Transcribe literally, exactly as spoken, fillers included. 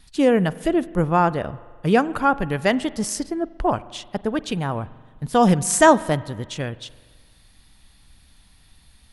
Here, in a fit of bravado, a young carpenter ventured to sit in the porch at the witching hour, and saw himself enter the church.